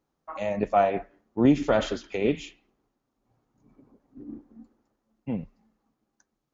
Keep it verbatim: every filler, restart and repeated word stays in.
And if I refresh this page, hmm,